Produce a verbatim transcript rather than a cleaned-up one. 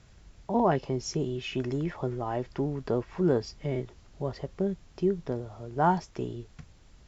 all I can say is she lived her life to the fullest and was happy till the her last day